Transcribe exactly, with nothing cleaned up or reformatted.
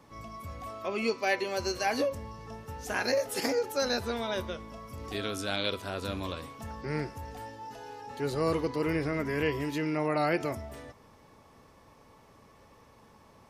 अब यो पार्टीमा त दाजु साह्रै जाँगर चलेछ मलाई त। तेरो जाँगर थाहा छ मलाई। त्यो सहरको तरुणीसँग धेरै हिमचिम नबडा है त।